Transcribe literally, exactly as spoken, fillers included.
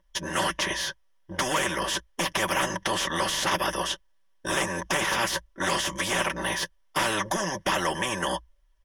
noches, duelos y quebrantos los sábados, lentejas los viernes, algún palomino